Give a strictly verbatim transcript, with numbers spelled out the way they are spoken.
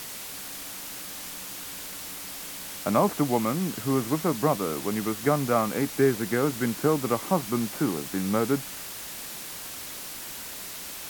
An Ulster woman who was with her brother when he was gunned down eight days ago has been told that her husband too has been murdered.